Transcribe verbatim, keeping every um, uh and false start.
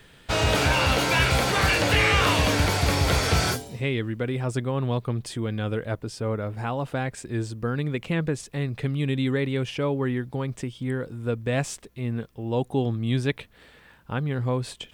Hey everybody, how's it going? Welcome to another episode of Halifax is Burning, the campus and community radio show where you're going to hear the best in local music. I'm your host,